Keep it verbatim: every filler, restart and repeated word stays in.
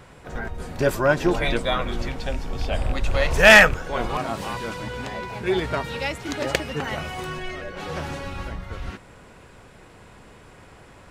Differential? Came down to two tenths of a second. Which way? Damn! Really tough. You guys can push to the ten.